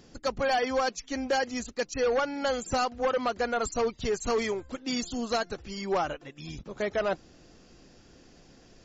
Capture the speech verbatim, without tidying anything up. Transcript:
suka fi rayuwa cikin daji suka ce wannan sabuwar maganar sauke sauyin kuɗi su za ta fi yi wa raɗaɗi. To kai kana